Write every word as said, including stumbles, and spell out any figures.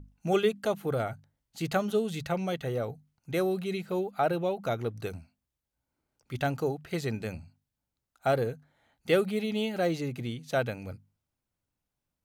मलिक काफूरआ जिथामजौ जिथाम माइथायाव देवगिरीखौ आरोबाव गाग्लोबदों, बिथांखौ फेजेनदों, आरो देवगिरीनि रायजोगिरि जादों मोन।